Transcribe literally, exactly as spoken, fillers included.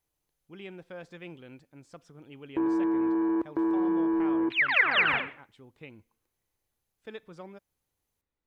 William the First of England and subsequently William the Second held far more power in French law than the actual king. Philip was on the